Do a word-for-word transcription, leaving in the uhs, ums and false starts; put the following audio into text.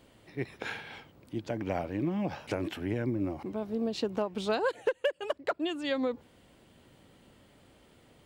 I tak dalej. No, tancujemy, no. Bawimy się dobrze. Na koniec jemy